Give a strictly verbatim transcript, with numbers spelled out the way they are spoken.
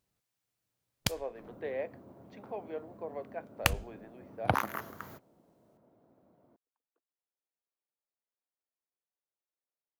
Doedd o ddim yn deg. Ti'n cofio nhw'n gorfod gadael o flwyddyn dwytha?